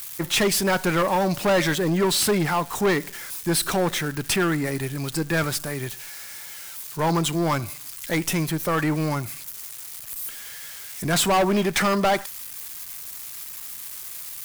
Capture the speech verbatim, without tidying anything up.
chasing after their own pleasures, and you'll see how quick this culture deteriorated and was devastated. Romans one, eighteen through thirty-one. And that's why we need to turn back